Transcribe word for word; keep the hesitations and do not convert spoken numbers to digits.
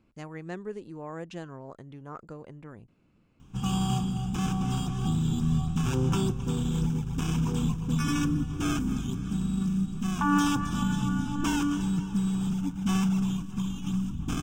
Now remember that you are a general and do not go entering.